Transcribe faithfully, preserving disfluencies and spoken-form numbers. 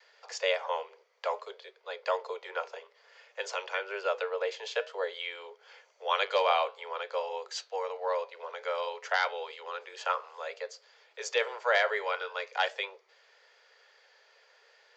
stay at home, don't go do, like don't go do nothing. And sometimes there's other relationships where you want to go out, you want to go explore the world, you want to go travel, you want to do something. Like it's it's different for everyone, and like I think